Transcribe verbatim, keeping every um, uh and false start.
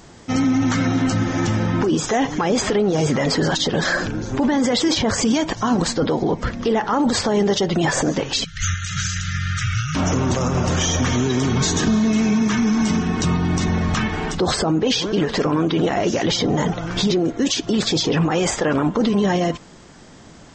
Bu isə Maestro Niyazidən söz açırıq. Bu bənzərsiz şəxsiyyət avqustda doğulub. Elə avqust ayındaca dünyasını dəyişib. doxsan beş il ötür onun dünyaya gəlişindən. iyirmi üç il keçir Maestro'nun bu dünyaya